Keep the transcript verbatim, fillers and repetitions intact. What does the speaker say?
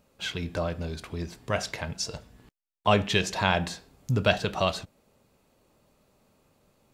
actually diagnosed with breast cancer. I've just had the better part of